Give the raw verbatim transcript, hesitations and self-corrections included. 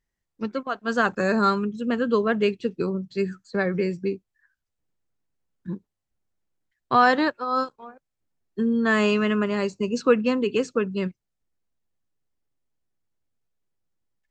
मैं तो बहुत मजा आता है। हाँ, मुझे तो, मैं तो दो बार देख चुकी हूँ थ्री सिक्सटी फाइव डेज भी। और अ, और नहीं, मैंने मनी हाइस्ट नहीं की। स्क्विड गेम देखी है? Squid game.